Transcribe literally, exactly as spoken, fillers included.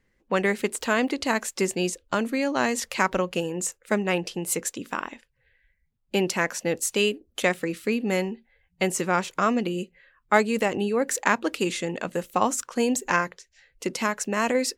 wonder if it's time to tax Disney's unrealized capital gains from nineteen sixty-five. In tax notes state, Jeffrey Friedman and Suvash Amadi argue that New York's application of the False Claims Act to tax matters